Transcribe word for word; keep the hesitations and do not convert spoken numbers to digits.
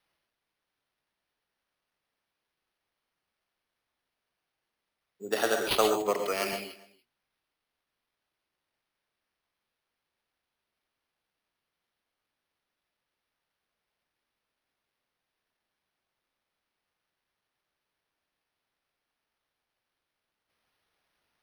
ودي حاجة تخوّف برضه يعني.